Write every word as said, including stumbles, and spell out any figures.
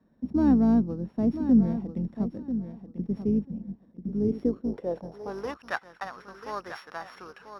Since my arrival, the face of the mirror had been covered, but this evening, the blue silken curtains were looped up, and it was before this that I stood.